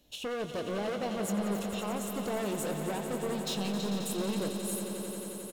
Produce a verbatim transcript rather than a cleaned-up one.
assured that Labour has moved past the days of rapidly changing its leaders.